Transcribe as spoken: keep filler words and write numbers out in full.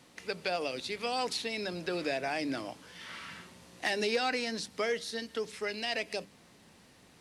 The bellows. You've all seen them do that, I know. And the audience bursts into frenetic